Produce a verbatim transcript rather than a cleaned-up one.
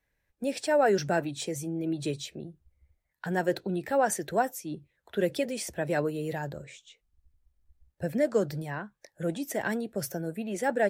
Nie chciała już bawić się z innymi dziećmi, a nawet unikała sytuacji, które kiedyś sprawiały jej radość. Pewnego dnia rodzice Ani postanowili zabrać